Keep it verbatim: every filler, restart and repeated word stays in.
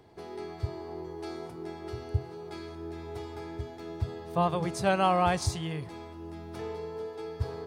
Father, we turn our eyes to you.